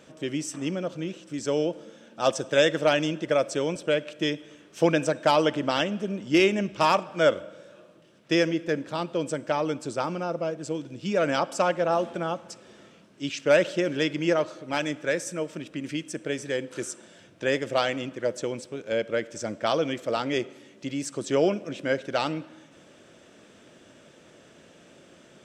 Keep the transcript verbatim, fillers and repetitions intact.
Wir wissen immer noch nicht, wieso also trägerfreien Integrationsprojekte von den Sankt Galler Gemeinden, jenem Partner, der mit dem Kanton Sankt Gallen zusammenarbeiten sollte, hier eine Absage erhalten hat. Ich spreche und lege mir auch meine Interessen offen. Ich bin Vizepräsident des trägerfreien Integrationsprojektes Sankt Gallen und ich verlange die Diskussion und ich möchte dann